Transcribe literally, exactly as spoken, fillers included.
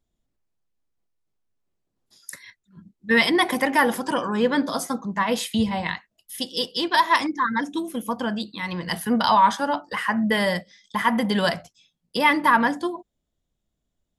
بما انك هترجع لفترة قريبة انت اصلا كنت عايش فيها، يعني في ايه, إيه بقى انت عملته في الفترة دي، يعني من ألفين بقى وعشرة لحد لحد دلوقتي؟ ايه انت عملته؟